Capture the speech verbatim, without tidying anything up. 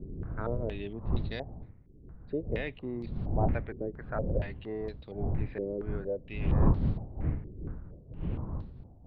हाँ, ये भी ठीक है। ठीक है कि माता-पिता के साथ रह के थोड़ी उनकी सेवा भी हो जाती है।